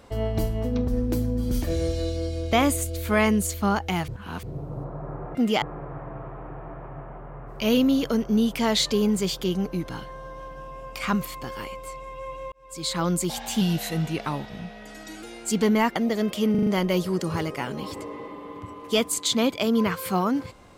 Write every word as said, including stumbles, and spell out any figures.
Best Friends Forever. Die Amy und Nika stehen sich gegenüber. Kampfbereit. Sie schauen sich tief in die Augen. Sie bemerkt anderen Kinder in der Judohalle gar nicht. Jetzt schnellt Amy nach vorn,